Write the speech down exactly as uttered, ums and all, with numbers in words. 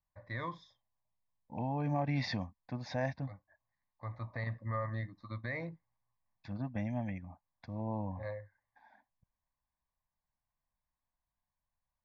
Matheus, Oi, Maurício, tudo certo? Qu- quanto tempo, meu amigo? Tudo bem? Tudo bem, meu amigo. Tô, É,